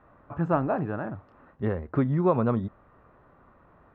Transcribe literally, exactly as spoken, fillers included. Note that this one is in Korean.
앞에서 한 거 아니잖아요. 예, 그 이유가 뭐냐면